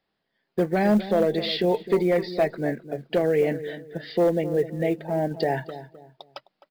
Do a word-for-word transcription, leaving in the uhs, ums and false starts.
The round followed a short video segment of Dorian performing with Napalm Death.